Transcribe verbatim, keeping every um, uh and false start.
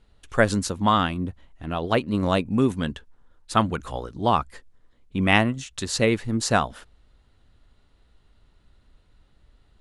presence of mind, and a lightning-like movement, some would call it luck, he managed to save himself.